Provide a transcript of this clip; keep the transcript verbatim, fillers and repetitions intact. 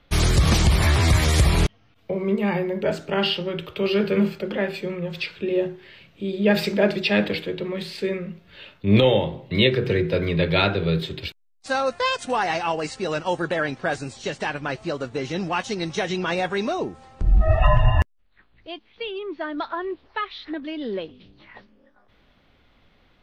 У меня иногда спрашивают, кто же это на фотографии у меня в чехле. И я всегда отвечаю, то, что это мой сын. Но некоторые-то не догадываются, то, что... So that's why I always feel an overbearing presence just out of my field of vision, watching and judging my every move. It seems I'm unfashionably late.